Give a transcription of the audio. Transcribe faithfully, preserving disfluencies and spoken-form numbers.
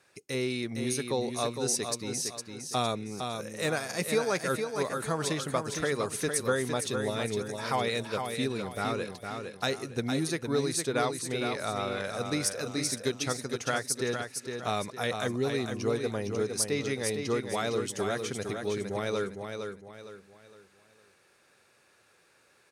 a musical, a musical of the sixties. Um, um, and I, I feel and like, I our, feel like our, our conversation about the trailer fits very much in line with how I ended up feeling about it. I, the music really stood out for me. Uh, at least, at least a good chunk of the tracks did. Um, I, I really enjoyed them. I enjoyed the staging. I enjoyed Wyler's direction. I think William Wyler